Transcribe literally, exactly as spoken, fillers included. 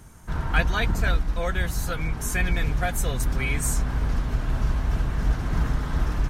I'd like to order some cinnamon pretzels, please.